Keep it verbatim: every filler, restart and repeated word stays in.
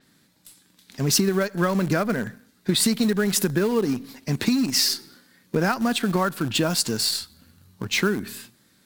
And we see the Roman governor who's seeking to bring stability and peace without much regard for justice or truth.